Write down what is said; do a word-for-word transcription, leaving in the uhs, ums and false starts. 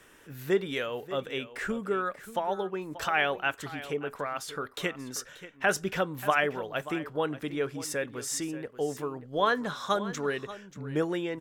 Video of a cougar following Kyle after he came across her kittens has become viral. I think one video he said was seen over one hundred million